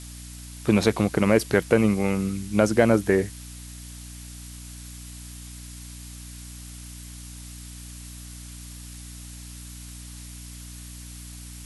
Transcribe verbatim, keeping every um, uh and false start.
pues no sé, como que no me despierta ningunas ganas de...